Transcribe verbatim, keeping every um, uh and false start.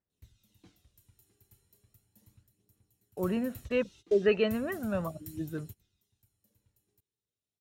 Orinus diye bir gezegenimiz mi var bizim?